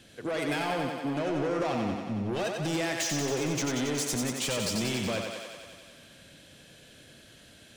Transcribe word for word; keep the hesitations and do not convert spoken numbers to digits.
Right now, no word on what the actual injury is to Nick Chubb's knee, but